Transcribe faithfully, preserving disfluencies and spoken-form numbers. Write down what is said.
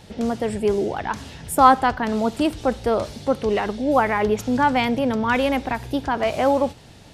më të zhvilluara. Sa ata kanë motiv për të, për të larguar realisht nga vendi në marrjen e praktikave euro